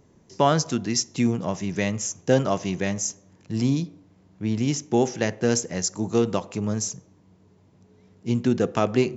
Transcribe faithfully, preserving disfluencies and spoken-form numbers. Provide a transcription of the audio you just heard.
response to this tune of events turn of events, Lee released both letters as Google documents into the public